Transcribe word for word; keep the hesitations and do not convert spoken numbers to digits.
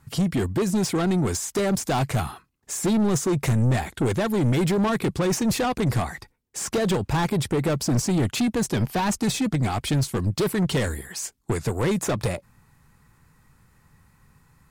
Keep your business running with Stamps dot com. Seamlessly connect with every major marketplace and shopping cart. Schedule package pickups and see your cheapest and fastest shipping options from different carriers with rates up to